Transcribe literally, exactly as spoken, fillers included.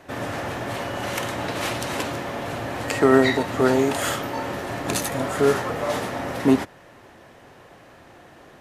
Cure the Brave, Stanford. Meet